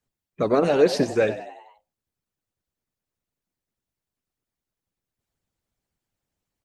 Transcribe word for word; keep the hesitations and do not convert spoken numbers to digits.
طب انا هغش ازاي؟